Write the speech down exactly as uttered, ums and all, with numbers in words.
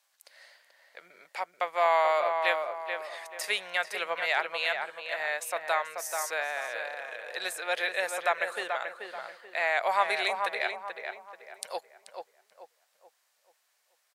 Pappa var, blev, blev tvingad till att vara med i armén, eh, Saddams, eh, eller Saddam-regimen, eh, och han ville inte det. Och